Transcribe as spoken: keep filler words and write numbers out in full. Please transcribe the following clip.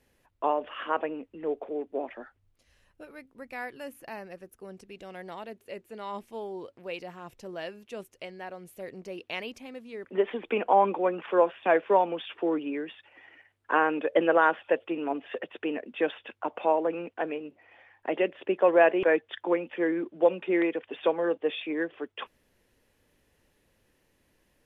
of having no cold water. But re- regardless um, if it's going to be done or not, it's it's an awful way to have to live, just in that uncertainty any time of year. This has been ongoing for us now for almost four years. And in the last fifteen months, it's been just appalling. I mean, I did speak already about going through one period of the summer of this year for